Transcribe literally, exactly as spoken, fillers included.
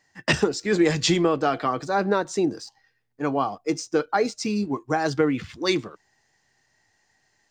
excuse me, at gmail dot com, because I have not seen this in a while. It's the iced tea with raspberry flavor.